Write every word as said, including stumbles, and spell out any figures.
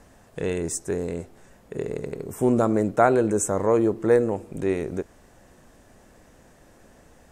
este, eh, fundamental el desarrollo pleno de, de